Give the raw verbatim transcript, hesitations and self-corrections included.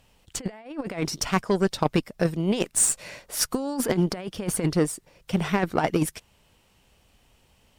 Today we're going to tackle the topic of nits. Schools and daycare centres can have like these